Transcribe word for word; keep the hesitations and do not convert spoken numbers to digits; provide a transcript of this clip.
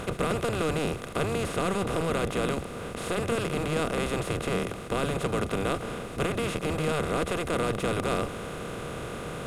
ప్రాంతంలోని అన్ని సార్వభౌమ రాజ్యాలు సెంట్రల్ ఇండియా ఏజెన్సీచే పాలించబడుతున్న బ్రిటిష్ ఇండియా రాచరిక రాజ్యాలుగా